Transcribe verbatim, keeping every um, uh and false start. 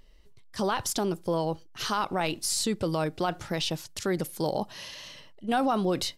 collapsed on the floor, heart rate super low, blood pressure through the floor. No one would